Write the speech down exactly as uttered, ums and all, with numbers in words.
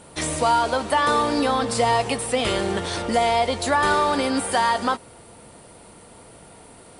Swallow down your jagged sin, let it drown inside my